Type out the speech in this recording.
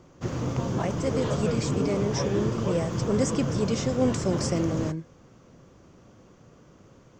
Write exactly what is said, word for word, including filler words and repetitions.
Heute wird Jiddisch wieder in den Schulen gelehrt, und es gibt jiddische Rundfunksendungen.